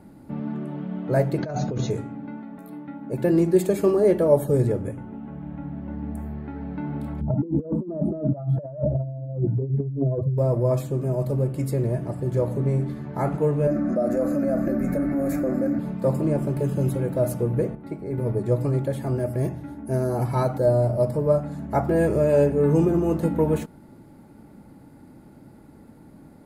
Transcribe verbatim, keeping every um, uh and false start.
লাইটটি কাজ করছে, একটা নির্দিষ্ট সময়ে এটা অফ হয়ে যাবে। আপনি যখন আপনার বাসায় বেডরুমে অথবা ওয়াশরুমে অথবা কিচেনে আপনি যখনই অন করবেন বা যখনই আপনি ভিতরে প্রবেশ করবেন তখনই আপনাকে সেন্সরে কাজ করবে। ঠিক এইভাবে যখন এটা সামনে আপনি হাত অথবা আপনি রুমের মধ্যে প্রবেশ